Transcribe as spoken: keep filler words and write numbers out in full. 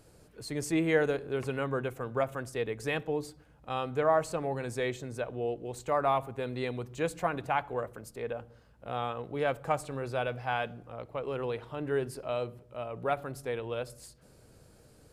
So you can see here that there's a number of different reference data examples. Um, there are some organizations that will, will start off with M D M with just trying to tackle reference data. Uh, we have customers that have had uh, quite literally hundreds of uh, reference data lists